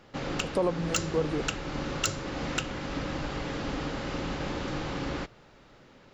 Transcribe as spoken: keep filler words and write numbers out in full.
طلب من جوارديولا.